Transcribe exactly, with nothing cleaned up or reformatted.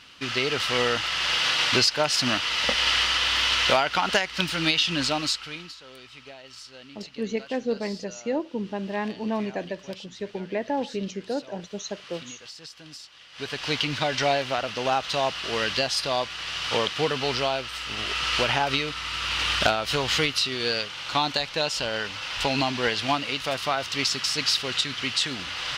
Data for this customer. So our contact information is on the screen, so if you guys need to get. Els projectes d'urbanització comprendran una unitat d'execució completa o fins i tot els dos sectors. With a clicking hard drive out of the laptop or a desktop or a portable drive, what have you, uh, feel free to uh, contact us. Our phone number is one eight five five, three six six, four two three two.